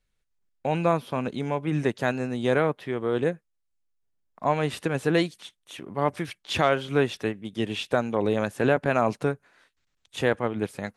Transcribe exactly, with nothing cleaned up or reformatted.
Ondan sonra Immobile de kendini yere atıyor böyle. Ama işte mesela ilk ç- ç- hafif charge'lı işte bir girişten dolayı mesela penaltı şey yapabilirsin. Yani